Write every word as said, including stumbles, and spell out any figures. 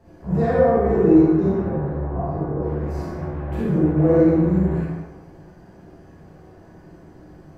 There are really infinite possibilities to the way you